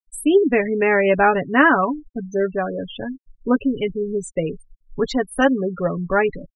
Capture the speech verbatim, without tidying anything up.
"Seem very merry about it now," observed Alyosha, looking into his face, which had suddenly grown brighter.